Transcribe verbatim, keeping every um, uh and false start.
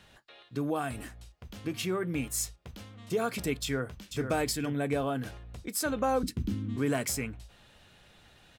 The wine, the cured meats, the architecture, the bikes along La Garonne. It's all about relaxing.